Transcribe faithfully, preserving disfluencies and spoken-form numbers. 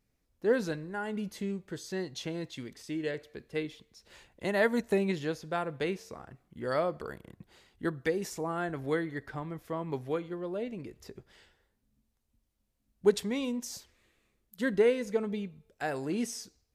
There's a ninety-two percent chance you exceed expectations. And everything is just about a baseline, your upbringing, your baseline of where you're coming from, of what you're relating it to. Which means your day is going to be at least